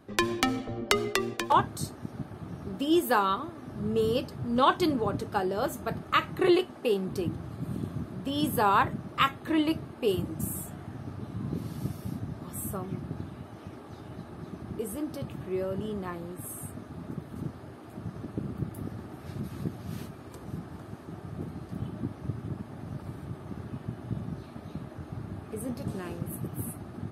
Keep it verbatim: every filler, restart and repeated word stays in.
What? These are made not in watercolors but acrylic painting. These are acrylic paints. Awesome. Isn't it really nice? Isn't it nice?